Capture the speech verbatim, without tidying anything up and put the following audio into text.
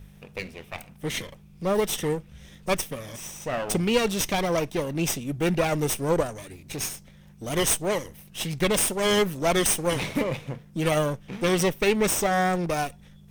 things are fine. For sure. No, that's true. That's fair. So, to me, I just kind of like, yo, Anissa, you've been down this road already. Just let her swerve. She's going to swerve, let her swerve. You know, there's a famous song that